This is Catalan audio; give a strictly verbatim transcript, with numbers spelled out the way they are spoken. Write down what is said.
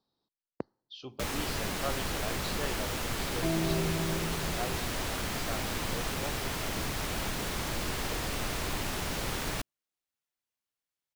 Supervisa i fa vigilància i la detecció i procediments digitals mitjançant